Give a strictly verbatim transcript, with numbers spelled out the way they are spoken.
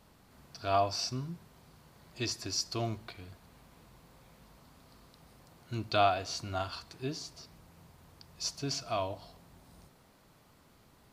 Draußen ist es dunkel, und da es Nacht ist, ist es auch